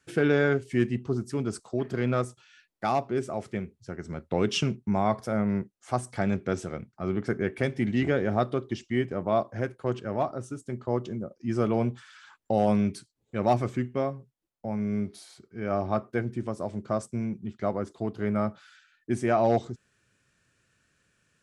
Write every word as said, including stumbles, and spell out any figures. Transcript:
Fälle für die Position des Co-Trainers gab es auf dem, ich sage jetzt mal, deutschen Markt ähm, fast keinen besseren. Also wie gesagt, er kennt die Liga, er hat dort gespielt, er war Head Coach, er war Assistant Coach in der Iserlohn und er war verfügbar und er hat definitiv was auf dem Kasten. Ich glaube, als Co-Trainer ist er auch